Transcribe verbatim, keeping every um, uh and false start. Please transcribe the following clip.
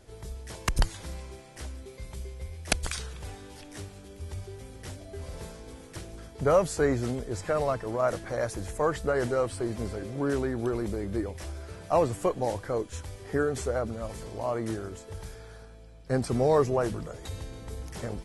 Dove season is kind of like a rite of passage. First day of dove season is a really, really big deal. I was a football coach here in Sabinal for a lot of years, and tomorrow's Labor Day. And